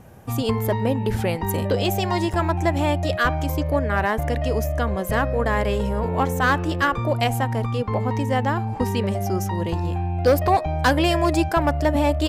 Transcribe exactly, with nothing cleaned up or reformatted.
इसी इन सब में डिफरेंस है। तो इस इमोजी का मतलब है कि आप किसी को नाराज करके उसका मजाक उड़ा रहे हो और साथ ही आपको ऐसा करके बहुत ही ज्यादा खुशी महसूस हो रही है। दोस्तों अगले इमोजी का मतलब है कि